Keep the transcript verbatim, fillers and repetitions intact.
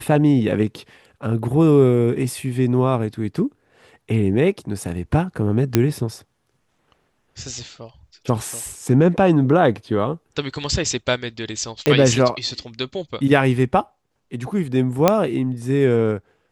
famille avec un gros euh, S U V noir et tout et tout. Et les mecs ne savaient pas comment mettre de l'essence. Ça, c'est fort. C'est Genre, trop fort. c'est même pas une blague, tu vois. Attends, mais comment ça, il sait pas mettre de l'essence? Et Enfin, il ben, se, genre, il se trompe de pompe. il n'y arrivait pas. Et du coup, il venait me voir et il me disait, euh,